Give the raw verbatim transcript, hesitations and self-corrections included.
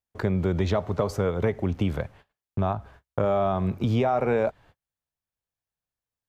când deja puteau să recultive. Da? Iar